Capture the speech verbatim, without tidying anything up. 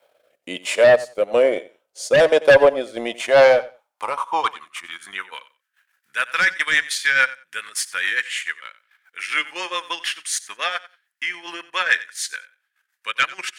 И часто мы, сами того не замечая, проходим через него, дотрагиваемся до настоящего, живого волшебства и улыбаемся, потому что